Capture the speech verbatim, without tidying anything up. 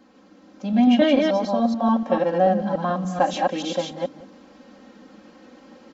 Dementia is also more prevalent among such patients.